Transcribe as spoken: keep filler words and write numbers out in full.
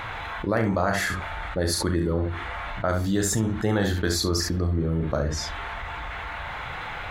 Lá embaixo, na escuridão, havia centenas de pessoas que dormiam em paz.